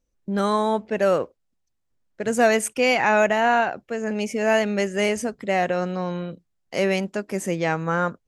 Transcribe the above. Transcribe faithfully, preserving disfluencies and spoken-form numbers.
No, pero, pero ¿sabes qué? Ahora, pues en mi ciudad, en vez de eso, crearon un evento que se llama